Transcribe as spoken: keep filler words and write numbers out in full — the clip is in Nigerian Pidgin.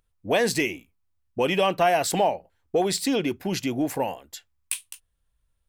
Wednesday, body don tire small, but we still dey push dey go front.